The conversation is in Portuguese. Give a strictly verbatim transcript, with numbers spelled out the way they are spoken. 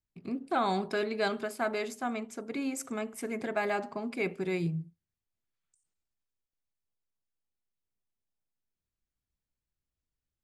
Então, tô ligando pra saber justamente sobre isso. Como é que você tem trabalhado com o quê por aí?